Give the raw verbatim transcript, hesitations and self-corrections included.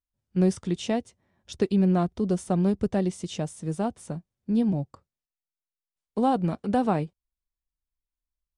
Но исключать, что именно оттуда со мной пытались сейчас связаться, не мог. Ладно, давай.